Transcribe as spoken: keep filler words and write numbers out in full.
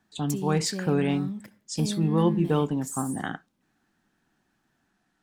on D J voice coding, Monk since we will be building mix. upon that.